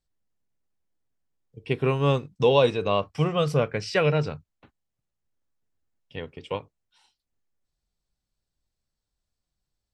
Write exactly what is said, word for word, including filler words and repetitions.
오케이, 그러면 너가 이제 나 부르면서 약간 시작을 하자. 오케이, 오케이, 좋아.